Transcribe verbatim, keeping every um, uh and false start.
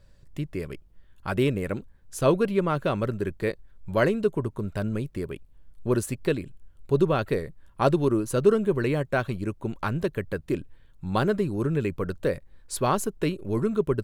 தேவை. அதே நேரம் சௌகரியமாக அமர்ந்திருக்க வளைந்து கொடுக்கும் தன்மை தேவை. ஒரு சிக்கலில், பொதுவாக அது ஒரு சதுரங்க விளையாட்டாக இருக்கும் அந்த கட்டத்தில், மனதை ஒருநிலைப்படுத்த சுவாசத்தை ஒழுங்குபடுத்த